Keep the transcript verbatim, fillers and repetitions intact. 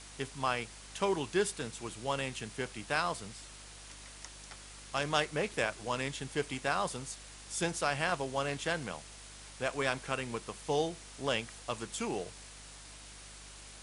if my total distance was one inch and fifty thousandths, I might make that one inch and fifty thousandths since I have a one inch end mill. That way I'm cutting with the full length of the tool